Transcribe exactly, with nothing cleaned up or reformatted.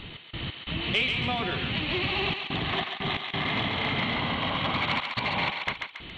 Eight motors.